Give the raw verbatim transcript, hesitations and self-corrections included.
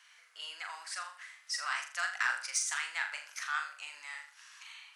in also. So I thought I'll just sign up and come and uh,